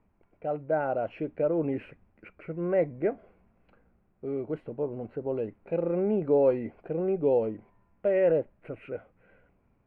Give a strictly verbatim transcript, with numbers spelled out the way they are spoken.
Caldara, Ceccaroni, Schnegg, uh, questo proprio non si può leggere, Crnigoi, Crnigoi, Perez,